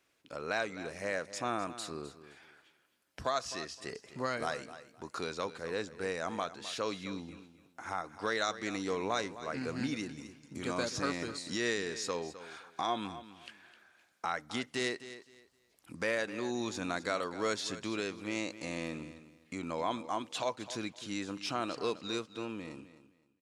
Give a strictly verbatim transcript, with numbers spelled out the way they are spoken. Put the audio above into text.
allow you to have time to process that. Right. Like, because, okay, that's bad. I'm about to show you how great I've been in your life, like, mm-hmm. immediately. You Get know what I'm saying? Purpose. Yeah, so I'm, I get that bad news, and I got to rush to do the event, and, you know, I'm, I'm talking to the kids. I'm trying to uplift them and